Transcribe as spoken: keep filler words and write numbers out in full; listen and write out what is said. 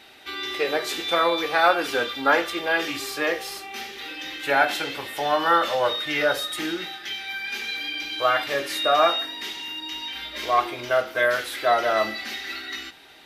Okay, next guitar we have is a nineteen ninety-six Jackson Performer, or P S two, black headstock, locking nut there. It's got um,